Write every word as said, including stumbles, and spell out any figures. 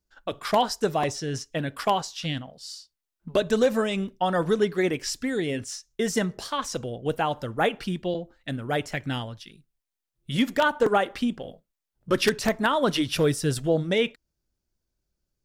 across devices and across channels. But delivering on a really great experience is impossible without the right people and the right technology. You've got the right people, but your technology choices will make